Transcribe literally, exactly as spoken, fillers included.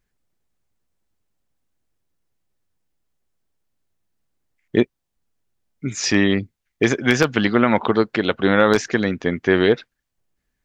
Eh, sí, es- de esa película me acuerdo que la primera vez que la intenté ver,